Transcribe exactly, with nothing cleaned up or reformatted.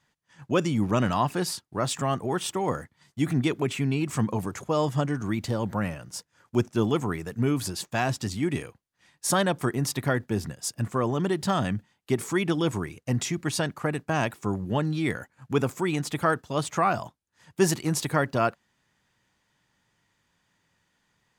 Whether you run an office, restaurant, or store, you can get what you need from over twelve hundred retail brands, with delivery that moves as fast as you do. Sign up for Instacart Business, and for a limited time, get free delivery and two percent credit back for one year with a free Instacart Plus trial. Visit instacart dot com.